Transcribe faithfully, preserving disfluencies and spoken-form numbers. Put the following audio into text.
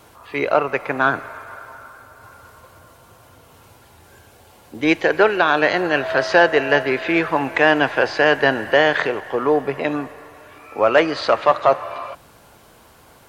في أرض كنعان. دي تدل على أن الفساد الذي فيهم كان فسادا داخل قلوبهم وليس فقط